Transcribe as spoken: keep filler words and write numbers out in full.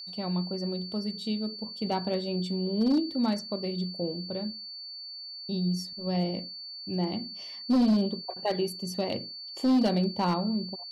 que é uma coisa muito positiva, porque dá pra gente muito mais poder de compra, e isso é, né, num mundo capitalista, isso é fundamental, então